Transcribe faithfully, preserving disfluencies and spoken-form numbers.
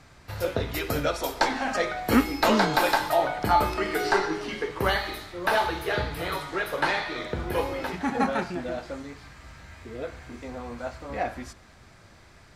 They give it up so quick. Take all how to freak a trip, we keep it cracking. Cali yapping, hands grip a macking. But we invest in uh, some of these. You think I'll invest on? Yeah, if you